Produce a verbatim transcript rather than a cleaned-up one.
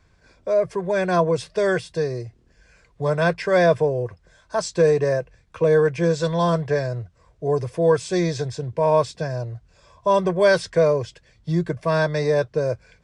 Uh, for when I was thirsty. When I traveled, I stayed at Claridge's in London or the Four Seasons in Boston. On the West Coast, you could find me at the